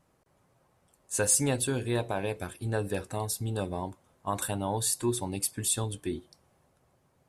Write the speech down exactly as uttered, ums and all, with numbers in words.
Sa signature réapparaît par inadvertance mi-novembre, entraînant aussitôt son expulsion du pays.